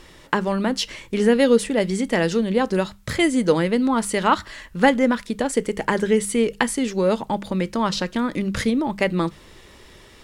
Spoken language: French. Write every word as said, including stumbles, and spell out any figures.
Avant le match, ils avaient reçu la visite à la jaunelière de leur président. Événement assez rare, Valdemar Kita s'était adressé à ses joueurs en promettant à chacun une prime en cas de maintien.